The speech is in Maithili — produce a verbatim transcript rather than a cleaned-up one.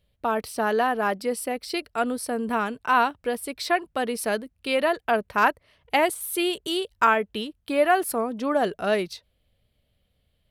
पाठशाला राज्य शैक्षिक अनुसन्धान आ प्रशिक्षण परिषद, केरल अर्थात S C E R T Kerala सँ जुड़ल अछि।